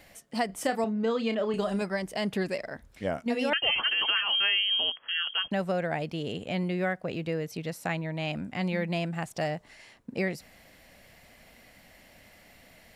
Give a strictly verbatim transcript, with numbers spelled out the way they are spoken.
had several million illegal immigrants enter there. Yeah. New York, no voter I D. In New York, what you do is you just sign your name, and your name has to... Yours,